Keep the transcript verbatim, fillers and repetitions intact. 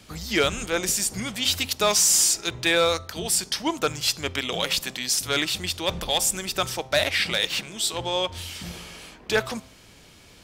weil es ist nur wichtig, dass der große Turm dann nicht mehr beleuchtet ist, weil ich mich dort draußen nämlich dann vorbeischleichen muss, aber der kommt